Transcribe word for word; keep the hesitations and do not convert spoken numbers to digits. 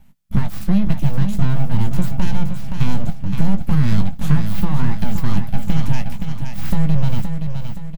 Part three became much longer than anticipated, and good God, part four is like a thirty minute